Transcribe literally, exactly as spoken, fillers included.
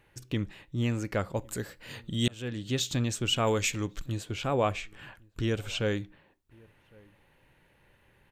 wszystkim językach obcych. Jeżeli jeszcze nie słyszałeś lub nie słyszałaś pierwszej